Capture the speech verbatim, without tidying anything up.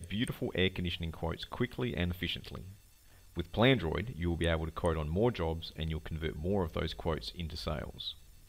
beautiful air conditioning quotes quickly and efficiently. With Plandroid, you will be able to quote on more jobs and you'll convert more of those quotes into sales.